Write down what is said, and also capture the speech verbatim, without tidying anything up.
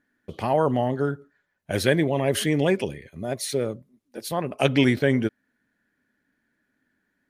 a power monger as anyone I've seen lately. And that's uh, that's not an ugly thing to